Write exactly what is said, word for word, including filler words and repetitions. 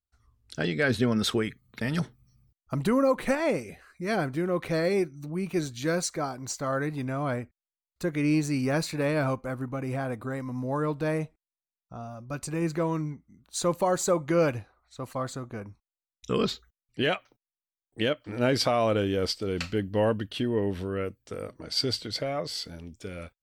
How you guys doing this week, Daniel? I'm doing okay. Yeah, I'm doing okay. The week has just gotten started. You know, I took it easy yesterday. I hope everybody had a great Memorial Day. Uh, but today's going so far so good. So far so good. Lewis? Yep. Yep. Nice holiday yesterday. Big barbecue over at uh, my sister's house. And uh,